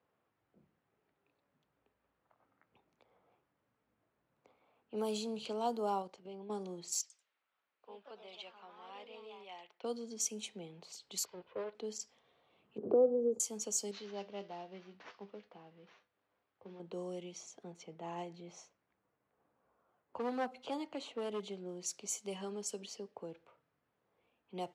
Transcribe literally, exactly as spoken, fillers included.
Imagine que lá do alto vem uma luz, com o poder de acalmar e aliviar todos os sentimentos, desconfortos e todas as sensações desagradáveis e desconfortáveis, como dores, ansiedades, como uma pequena cachoeira de luz que se derrama sobre seu corpo. E na